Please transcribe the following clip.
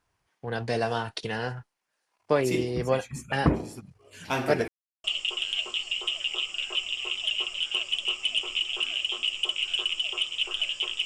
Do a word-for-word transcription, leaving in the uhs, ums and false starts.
Una bella macchina, eh? Sì, Poi, sì, vol- ci sta, eh, ci sta. Anche guarda, perché